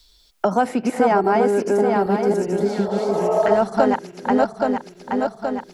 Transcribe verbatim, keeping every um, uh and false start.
refixer un rêve, alors comme alors comme alors comme